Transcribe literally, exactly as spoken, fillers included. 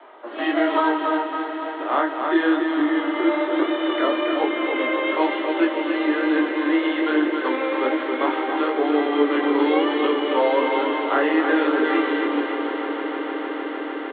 Eine